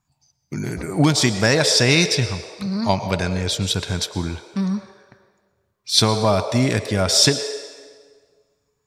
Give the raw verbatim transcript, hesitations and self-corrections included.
uanset hvad jeg sagde til ham, mm. om hvordan jeg synes, at han skulle, mm. så var det, at jeg selv